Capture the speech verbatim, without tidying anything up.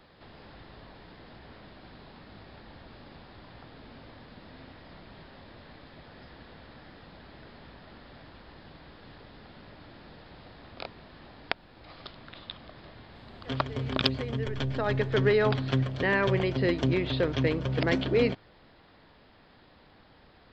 You've seen the tiger for real. Now we need to use something to make it with.